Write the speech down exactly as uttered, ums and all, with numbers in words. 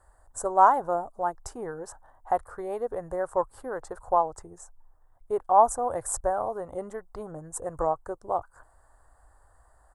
Saliva, like tears, had creative and therefore curative qualities. It also expelled and injured demons and brought good luck.